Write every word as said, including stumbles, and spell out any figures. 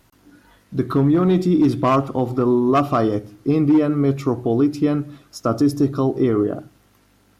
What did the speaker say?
The community is part of the Lafayette, Indiana Metropolitan Statistical Area.